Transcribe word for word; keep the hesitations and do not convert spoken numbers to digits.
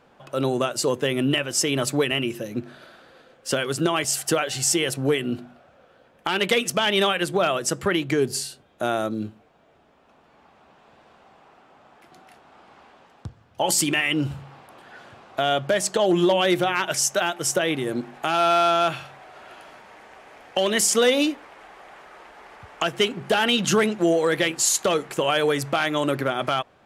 and all that sort of thing, and never seen us win anything. So it was nice to actually see us win. And against Man United as well. It's a pretty good... Um, Osimhen. Uh, best goal live at, a, at the stadium. Uh, honestly, I think Danny Drinkwater against Stoke that I always bang on about. about